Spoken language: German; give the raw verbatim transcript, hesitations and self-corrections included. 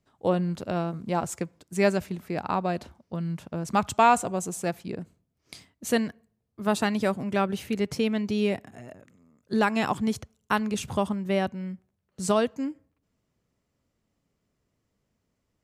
Und äh, ja, es gibt sehr, sehr viel, viel Arbeit und äh, es macht Spaß, aber es ist sehr viel. Es sind wahrscheinlich auch unglaublich viele Themen, die äh, lange auch nicht angesprochen werden sollten.